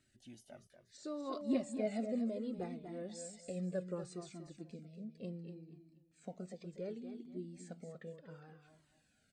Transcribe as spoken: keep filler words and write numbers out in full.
So, yes, there have been many barriers in the process from the beginning. In Focal City Delhi, we supported our